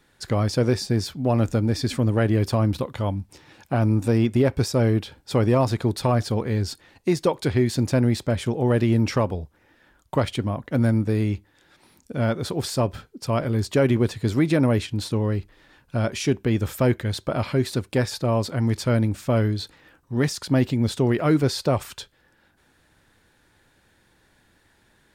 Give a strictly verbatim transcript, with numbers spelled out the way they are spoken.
Sky. So this is one of them. This is from the radio times dot com. And the, the episode, sorry, the article title is, Is Doctor Who Centenary Special Already in Trouble? Question mark. And then the, uh, the sort of subtitle is, Jodie Whittaker's regeneration story uh, should be the focus, but a host of guest stars and returning foes risks making the story overstuffed.